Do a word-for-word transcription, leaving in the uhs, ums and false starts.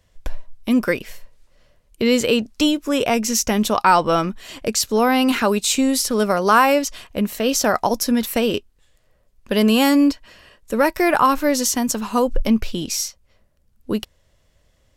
and grief. It is a deeply existential album, exploring how we choose to live our lives and face our ultimate fate. But in the end, the record offers a sense of hope and peace. We